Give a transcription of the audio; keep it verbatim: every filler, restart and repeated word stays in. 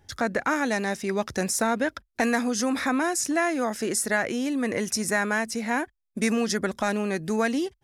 قد أعلن في وقت سابق أن هجوم حماس لا يعفي إسرائيل من التزاماتها بموجب القانون الدولي